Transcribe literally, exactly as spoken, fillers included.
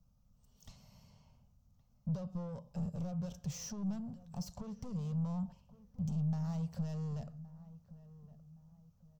Dopo eh, Robert Schumann ascolteremo di Michael